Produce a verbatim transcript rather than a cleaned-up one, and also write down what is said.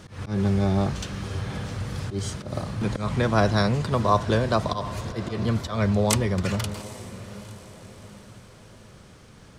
nâng được ngọc nếp vài tháng nó bọp lớn đập ọp thì tiền nhâm cho ngày món này cầm bên đó